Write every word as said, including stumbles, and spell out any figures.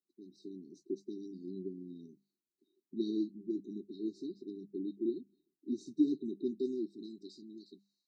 personas que estaban ahí de, de, de como cabezas en la película, y sí tiene como que un tono diferente, o sea, no va a ser